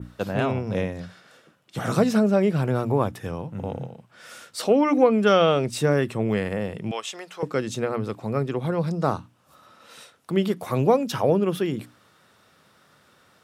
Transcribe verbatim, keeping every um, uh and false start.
잖아요. 음. 네. 여러 가지 상상이 가능한 것 같아요. 음. 어, 서울광장 지하의 경우에 뭐 시민 투어까지 진행하면서 관광지로 활용한다. 그럼 이게 관광 자원으로서 이